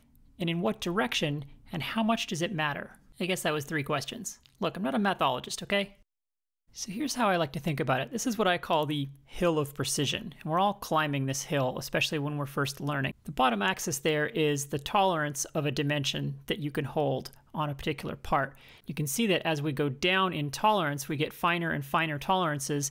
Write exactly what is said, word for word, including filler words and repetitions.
And in what direction, and how much does it matter? I guess that was three questions. Look, I'm not a mathologist, okay? So here's how I like to think about it. This is what I call the hill of precision. And we're all climbing this hill, especially when we're first learning. The bottom axis there is the tolerance of a dimension that you can hold on a particular part. You can see that as we go down in tolerance, we get finer and finer tolerances